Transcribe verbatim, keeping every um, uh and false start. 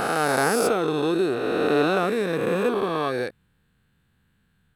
Dance ஆடும்போது எல்லாரும் எனக்கு கிண்டல் பண்ணுவாங்க.